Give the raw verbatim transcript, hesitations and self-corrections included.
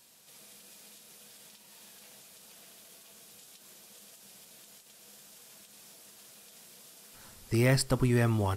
The S W M one